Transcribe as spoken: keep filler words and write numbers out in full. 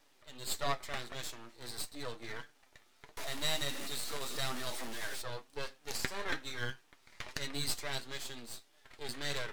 and the stock transmission is a steel gear. And then it just goes downhill from there. So the, the center gear in these transmissions is made out of